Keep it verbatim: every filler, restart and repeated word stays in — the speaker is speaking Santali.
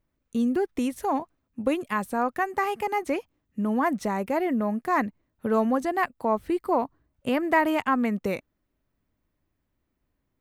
ᱤᱧ ᱫᱚ ᱛᱤᱥᱦᱚᱸ ᱵᱟᱹᱧ ᱟᱥᱟᱣᱟᱠᱟᱱ ᱛᱟᱦᱮᱸ ᱠᱟᱱᱟ ᱡᱮ ᱱᱚᱶᱟ ᱡᱟᱭᱜᱟ ᱨᱮ ᱱᱚᱝᱠᱟᱱ ᱨᱚᱢᱚᱡᱟᱱᱟᱜ ᱠᱚᱯᱷᱤ ᱠᱚ ᱮᱢ ᱫᱟᱲᱮᱭᱟᱜᱼᱟ ᱢᱮᱱᱛᱮ !